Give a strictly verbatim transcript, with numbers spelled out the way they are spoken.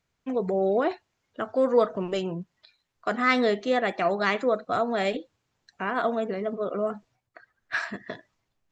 của bố ấy, là cô ruột của mình, còn hai người kia là cháu gái ruột của ông ấy. Đó là ông ấy lấy làm vợ luôn.